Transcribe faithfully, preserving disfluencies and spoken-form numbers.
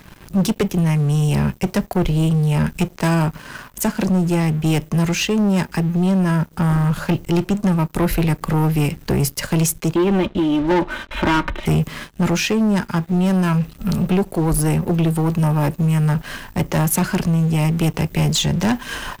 гиподинамия, это курение, это сахарный диабет, нарушение обмена э, липидного профиля крови, то есть холестерина и его фракции, нарушение обмена глюкозы, углеводного обмена, это сахарный диабет, опять же, да,